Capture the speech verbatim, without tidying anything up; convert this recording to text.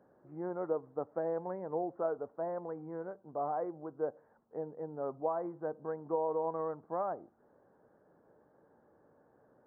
unit of the family and also the family unit, and behave with the in, in the ways that bring God honor and praise.